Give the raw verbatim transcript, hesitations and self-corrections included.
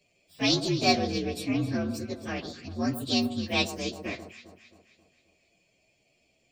Frank and Beverly return home to the party and once again congratulate Burke.